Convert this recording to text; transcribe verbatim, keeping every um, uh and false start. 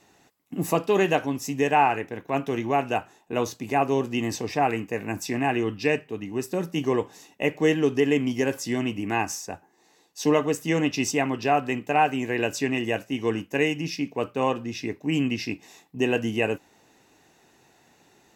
Un fattore da considerare per quanto riguarda l'auspicato ordine sociale internazionale oggetto di questo articolo è quello delle migrazioni di massa. Sulla questione ci siamo già addentrati in relazione agli articoli tredici, quattordici e quindici della dichiarazione.